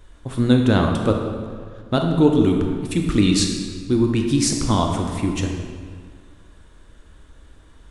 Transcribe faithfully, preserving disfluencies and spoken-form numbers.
Often, no doubt, but, Madame Gordeloup, if you please, we would be geese apart for the future.